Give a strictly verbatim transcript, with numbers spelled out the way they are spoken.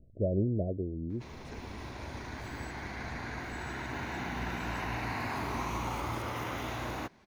Johnny Marguerite.